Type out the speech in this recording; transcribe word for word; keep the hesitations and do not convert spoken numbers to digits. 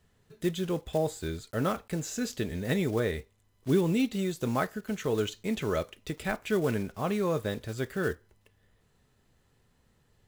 Digital pulses are not consistent in any way. We will need to use the microcontroller's interrupt to capture when an audio event has occurred.